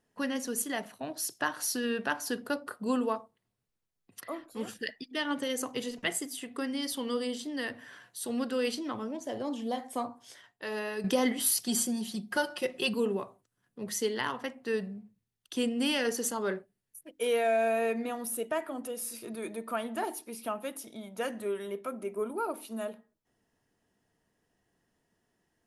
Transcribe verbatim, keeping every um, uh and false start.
connaissent aussi la France par ce, par ce coq gaulois. Ok. Donc, je trouve ça hyper intéressant. Et je sais pas si tu connais son origine, euh, son mot d'origine, normalement, ça vient du latin euh, gallus, qui signifie coq et gaulois. Donc, c'est là, en fait, de- qu'est né euh, ce symbole. Et euh, mais on ne sait pas quand est-ce- de, de quand il date, puisqu'en fait, il date de l'époque des Gaulois au final.